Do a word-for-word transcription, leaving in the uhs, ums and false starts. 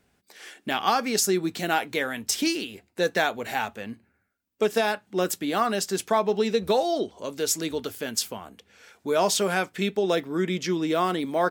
Now, obviously, we cannot guarantee that that would happen, but that, let's be honest, is probably the goal of this legal defense fund. We also have people like Rudy Giuliani, Mark